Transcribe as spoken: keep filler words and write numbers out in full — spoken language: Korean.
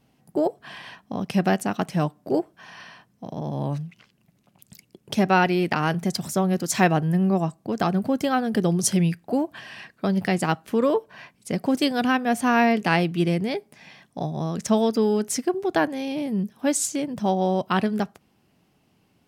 어, 개발자가 되었고 어, 개발이 나한테 적성에도 잘 맞는 것 같고 나는 코딩하는 게 너무 재밌고 그러니까 이제 앞으로 이제 코딩을 하며 살 나의 미래는 어, 적어도 지금보다는 훨씬 더 아름답고